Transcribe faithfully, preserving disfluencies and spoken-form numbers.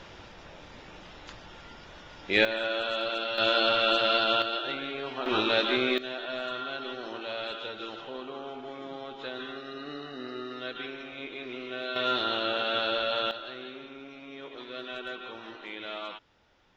يا أيها الذين آمنوا لا تدخلوا بيوت النبي إلا أن يؤذن لكم إلى